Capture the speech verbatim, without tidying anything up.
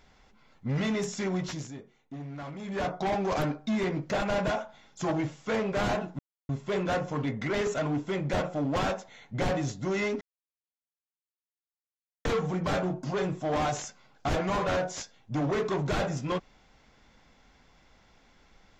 ministry which is in Namibia, Congo, and here in Canada. So we thank God. We thank God for the grace, and we thank God for what God is doing. Everybody praying for us. I know that the work of God is not